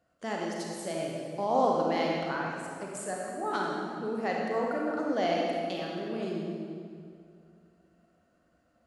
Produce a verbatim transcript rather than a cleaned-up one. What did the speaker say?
That is to say, all the magpies except one who had broken a leg and a wing.